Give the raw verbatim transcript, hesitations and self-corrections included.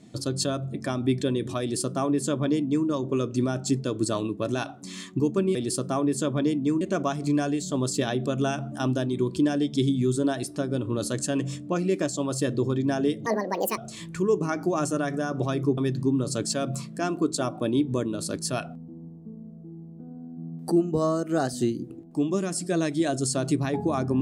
सक्छ। काम बिग्रने भयले सताउनेछ भने न्यून उपलब्धिमा चित्त बुझाउनु पर्ला। गोपनीयले सताउनेछ भने न्यूनता बाहिरिनाले समस्या आइपर्ला। आम्दानी रोकिनाले केही योजना स्थगन हुन सक्छन्। पहिलेका समस्या दोहोरिनाले ठुलो भागको आशा राख्दा भएको समेत गुम्न सक्छ। कामको चाप पनि बढ्न सक्छ। कुम्भ राशि कुम्भ राशिका लागि आज साथीभाइको आगमन